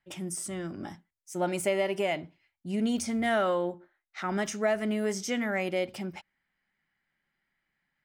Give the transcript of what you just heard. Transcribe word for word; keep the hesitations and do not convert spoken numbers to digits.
consume. So let me say that again. You need to know how much revenue is generated compared